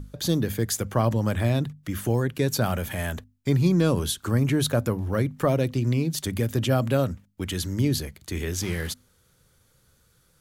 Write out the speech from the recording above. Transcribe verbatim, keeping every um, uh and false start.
steps in to fix the problem at hand before it gets out of hand. And he knows Grainger's got the right product he needs to get the job done, which is music to his ears.